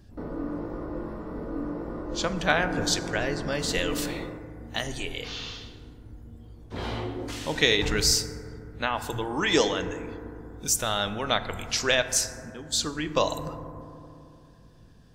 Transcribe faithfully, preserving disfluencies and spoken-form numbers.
Sometimes I surprise myself. Ah, yeah. Okay, Idris. Now for the real ending. This time we're not gonna be trapped. No siree, Bob.